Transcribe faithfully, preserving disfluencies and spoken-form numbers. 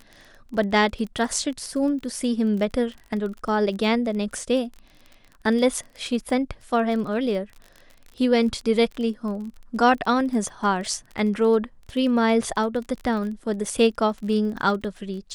but that he trusted soon to see him better and would call again the next day, unless she sent for him earlier. He went directly home, got on his horse, and rode three miles out of the town for the sake of being out of reach.